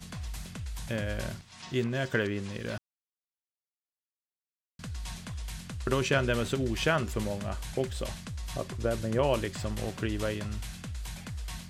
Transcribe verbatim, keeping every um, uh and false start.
eh, innan jag klev in i det. För då kände jag mig så okänd för många också. Att vem är jag liksom att kliva in